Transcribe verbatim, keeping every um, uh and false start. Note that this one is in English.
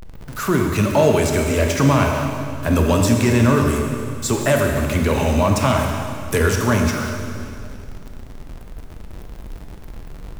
Crew can always go the extra mile, and the ones who get in early, so everyone can go home on time. There's Grainger,